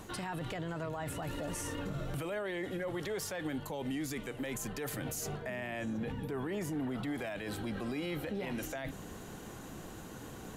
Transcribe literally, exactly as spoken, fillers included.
to have it get another life like this. Valeria, you know, we do a segment called Music That Makes a Difference, and the reason we do that is we believe yes. in the fact